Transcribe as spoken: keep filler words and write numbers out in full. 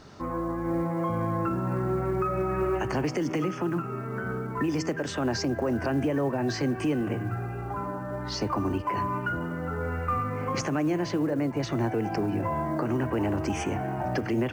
A través del teléfono, miles de personas se encuentran, dialogan, se entienden, se comunican. Esta mañana seguramente ha sonado el tuyo, con una buena noticia. Tu primer